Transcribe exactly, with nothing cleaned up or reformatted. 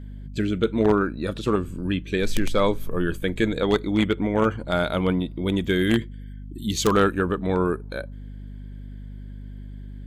there's a bit more, you have to sort of replace yourself or your thinking a wee, a wee bit more, uh, and when you, when you do, you sort of, you're a bit more uh,